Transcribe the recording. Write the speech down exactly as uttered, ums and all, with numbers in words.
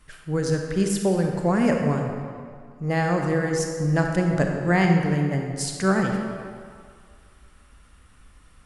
was a peaceful and quiet one. Now there is nothing but wrangling and strife.